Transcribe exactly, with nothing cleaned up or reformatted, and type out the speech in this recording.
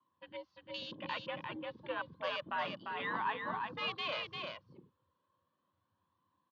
this week. I guess I'm just gonna play it by ear. I will say this.